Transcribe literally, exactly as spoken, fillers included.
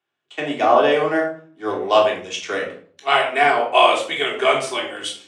Kenny Galladay owner, you're loving this trade. All right, now, uh, speaking of gunslingers,